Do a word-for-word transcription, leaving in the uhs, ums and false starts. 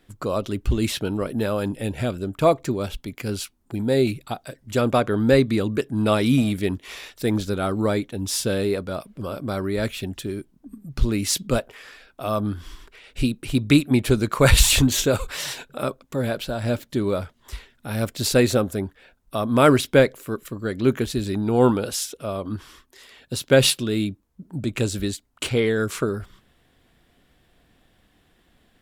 godly policemen right now and, and have them talk to us, because we may, uh, John Piper may be a bit naive in things that I write and say about my, my reaction to police, but um, he he beat me to the question, so uh, perhaps I have to uh, I have to say something. Uh, my respect for, for Greg Lucas is enormous, um, especially because of his care for